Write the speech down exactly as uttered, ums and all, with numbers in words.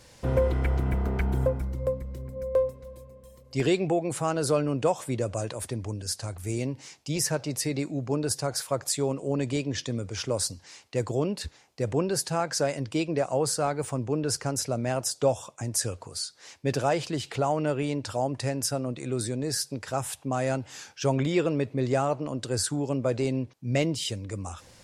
Die Regenbogenfahne soll nun doch wieder bald auf dem Bundestag wehen. Dies hat die C D U-Bundestagsfraktion ohne Gegenstimme beschlossen. Der Grund: Der Bundestag sei entgegen der Aussage von Bundeskanzler Merz doch ein Zirkus. Mit reichlich Clownerien, Traumtänzern und Illusionisten, Kraftmeiern, Jonglieren mit Milliarden und Dressuren, bei denen Männchen gemacht.